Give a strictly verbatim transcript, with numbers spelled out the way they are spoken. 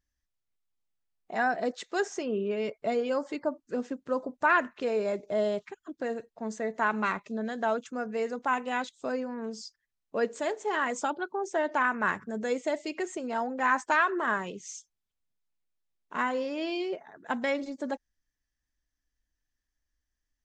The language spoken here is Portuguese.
É, é tipo assim, é- aí eu fico, eu fico preocupado, porque é, é caro pra consertar a máquina, né? Da última vez eu paguei, acho que foi uns oitocentos reais só para consertar a máquina. Daí você fica assim, é um gasto a mais. Aí a bendita da